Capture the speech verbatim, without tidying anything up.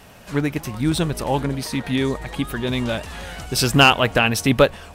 really get to use them. It's all going to be C P U. I keep forgetting that this is not like Dynasty, but